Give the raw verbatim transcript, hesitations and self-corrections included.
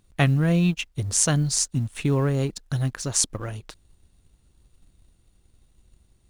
enrage, incense, infuriate, and exasperate.